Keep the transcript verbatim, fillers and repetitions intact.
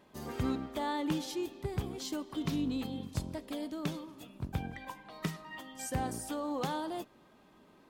二人して食事に来たけど誘われ